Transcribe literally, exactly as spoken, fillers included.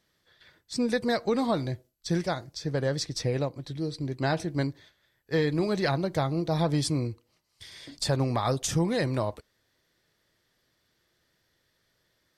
sådan lidt mere underholdende tilgang til, hvad det er, vi skal tale om. Og det lyder sådan lidt mærkeligt, men øh, nogle af de andre gange, der har vi sådan taget nogle meget tunge emner op.